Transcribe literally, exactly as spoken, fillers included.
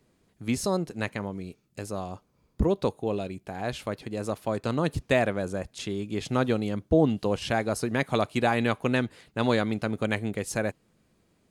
Viszont nekem ami ez a protokollaritás, vagy hogy ez a fajta nagy tervezettség, és nagyon ilyen pontosság az, hogy meghal a királynő, akkor nem, nem olyan, mint amikor nekünk egy szeret